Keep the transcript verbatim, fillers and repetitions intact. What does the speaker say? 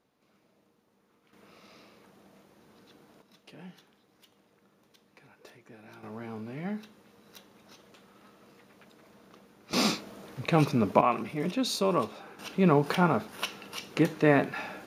Okay. Gonna take that out around there. And come from the bottom here, just sort of, you know, kind of get that